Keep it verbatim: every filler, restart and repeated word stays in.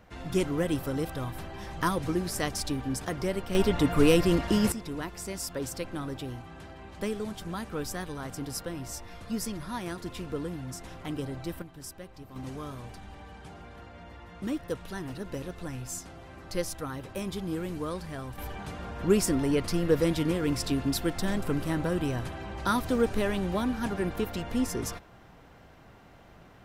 Get ready for liftoff. Our BlueSat students are dedicated to creating easy-to-access space technology. They launch microsatellites into space using high-altitude balloons and get a different perspective on the world. Make the planet a better place. Test drive Engineering World Health. Recently, a team of engineering students returned from Cambodia after repairing one hundred fifty pieces